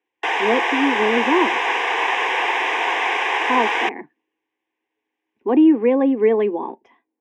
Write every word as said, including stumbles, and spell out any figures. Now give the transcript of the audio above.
What do you really want? Pause there. What do you really, really want?